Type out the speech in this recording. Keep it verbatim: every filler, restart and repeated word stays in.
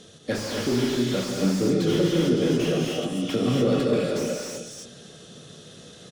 Es stimmt, dass das politische Präsidentschaft gute Arbeit leistet.